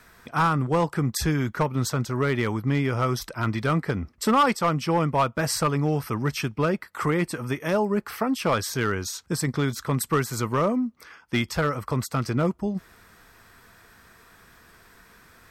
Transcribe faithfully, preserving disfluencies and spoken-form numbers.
And welcome to Cobden Centre Radio with me, your host, Andy Duncan. Tonight I'm joined by best-selling author Richard Blake, creator of the Aelric franchise series. This includes Conspiracies of Rome, The Terror of Constantinople,